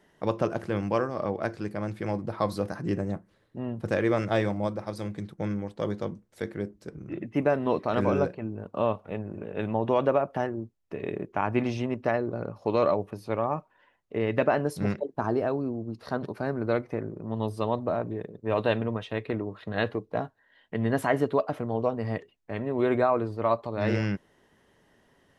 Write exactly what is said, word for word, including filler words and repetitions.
ابطل اكل من بره، او اكل كمان فيه مواد حافظه تحديدا يعني. امم. فتقريبا ايوه، مواد حافظه ممكن تكون مرتبطه بفكره ال... دي بقى النقطة، أنا بقول ال... لك ال... اه ال- الموضوع ده بقى بتاع الت- التعديل الجيني بتاع الخضار أو في الزراعة. إيه ده بقى الناس م- مختلفة عليه قوي وبيتخانقوا، فاهم؟ لدرجة المنظمات بقى بي- بيقعدوا يعملوا مشاكل وخناقات وبتاع، إن الناس عايزة توقف الموضوع نهائي، فاهمني؟ ويرجعوا للزراعة الطبيعية. م-